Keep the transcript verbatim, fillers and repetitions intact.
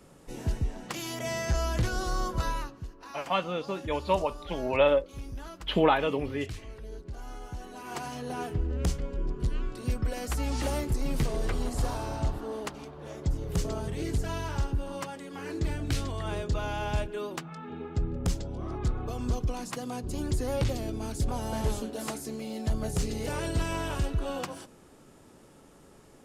或者是有时候我煮了出来的东西。